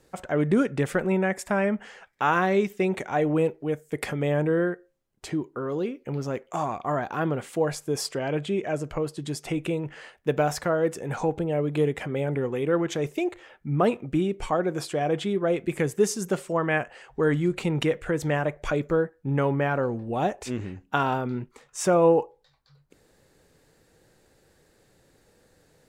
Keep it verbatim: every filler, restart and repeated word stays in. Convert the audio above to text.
I would do it differently next time. I think I went with the commander too early and was like, oh, all right, I'm going to force this strategy, as opposed to just taking the best cards and hoping I would get a commander later, which I think might be part of the strategy, right? Because this is the format where you can get Prismatic Piper no matter what. Mm-hmm. Um, so